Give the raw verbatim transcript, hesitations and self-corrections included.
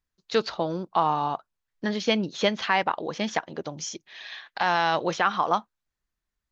就从啊、呃那就先你先猜吧，我先想一个东西。呃，我想好了。